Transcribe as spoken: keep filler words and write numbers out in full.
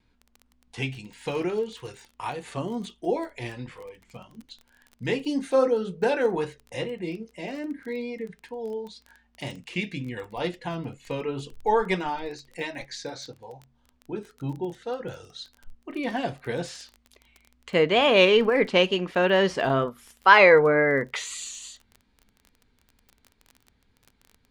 taking photos with iPhones or Android phones, making photos better with editing and creative tools, and keeping your lifetime of photos organized and accessible with Google Photos. What do you have, Chris? Today, we're taking photos of fireworks.